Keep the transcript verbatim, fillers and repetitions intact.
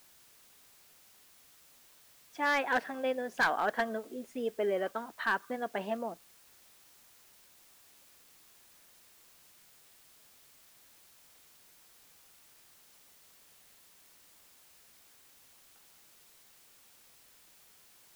ใช่เอาทั้งไดโนเสาร์เอาทั้งนกอินทรีไปเลยเราต้องพาเพื่อนเราไปให้หมด